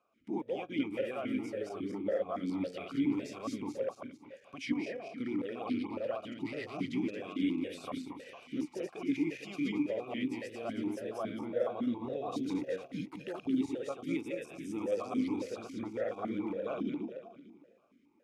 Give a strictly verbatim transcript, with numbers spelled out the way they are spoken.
Объектом конференции собираются активные способности. Почему? И не эффективно и кто понесет ответственность за возможность программы.